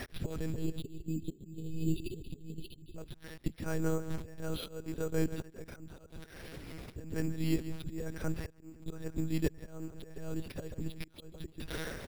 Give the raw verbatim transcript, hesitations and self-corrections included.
vor den was die keiner der Herrscher dieser Weltzeit erkannt hat. Denn wenn sie sie erkannt hätten, so hätten sie den Herrn der Herrlichkeit nicht gekreuzigt,